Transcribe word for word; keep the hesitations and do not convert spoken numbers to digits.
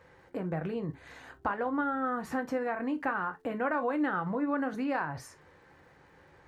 en Berlín. Paloma Sánchez Garnica, enhorabuena, muy buenos días.